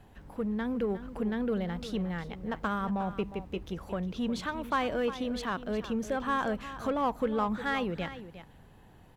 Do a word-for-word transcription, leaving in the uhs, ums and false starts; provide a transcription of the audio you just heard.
คุณนั่งดูคุณนั่งดูเลยนะทีมงานเนี่ยตามองปิบปิบปิบกี่คนทีมช่างไฟเอ่ยทีมฉากเอ่ยทีมเสื้อผ้าเอ่ยเขารอคุณร้องไห้อยู่เนี่ย